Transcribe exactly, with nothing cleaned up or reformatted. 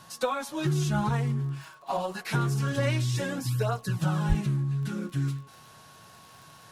Stars would shine, all the constellations felt divine.